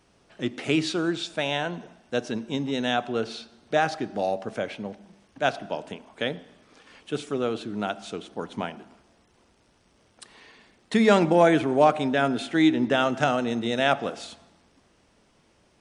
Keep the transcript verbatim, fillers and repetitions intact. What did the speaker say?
a Pacers fan. That's an Indianapolis basketball professional basketball team, okay? Just for those who are not so sports-minded. Two young boys were walking down the street in downtown Indianapolis.